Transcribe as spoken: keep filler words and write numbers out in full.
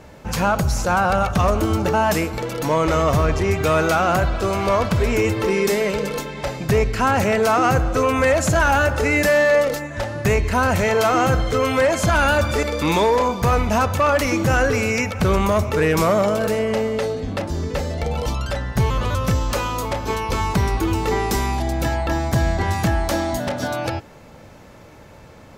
ঝাপসা অন্ধারে মন হজি গলা তুম প্রীতি রে देखा हेला तुम्हें साथी रे देखा हेला तुम्हें साथी मो बंधा पड़ी गली तुम प्रेम रे